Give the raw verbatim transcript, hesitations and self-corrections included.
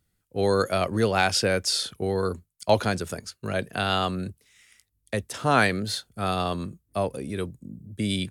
or uh, real assets or all kinds of things, right? Um, at times, um, I'll, you know, be